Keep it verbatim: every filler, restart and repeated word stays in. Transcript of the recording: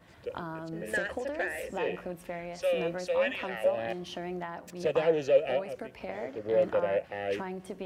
um, stakeholders. That includes various so, members so on anyhow, council, and ensuring that we so that are was a, always prepared and are I, I trying to be